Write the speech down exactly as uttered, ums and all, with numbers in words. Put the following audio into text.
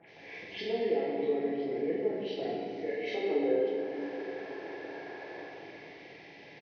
No hi ha usuaris de llengua històric, i això també és greu.